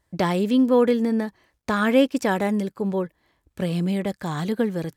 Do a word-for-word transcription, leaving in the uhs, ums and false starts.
Diving ബോർഡിൽ നിന്ന് താഴേക്ക് ചാടാൻ നിൽക്കുമ്പോൾ പ്രേമയുടെ കാലുകൾ വിറച്ചു.